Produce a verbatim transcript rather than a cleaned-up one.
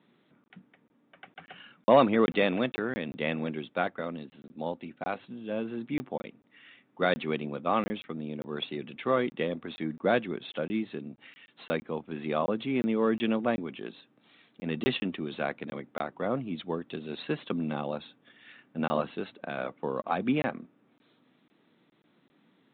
Well, I'm here with Dan Winter, and Dan Winter's background is multifaceted as his viewpoint. Graduating with honors from the University of Detroit, Dan pursued graduate studies in psychophysiology and the origin of languages. In addition to his academic background, he's worked as a system analyst, analyst uh, for I B M.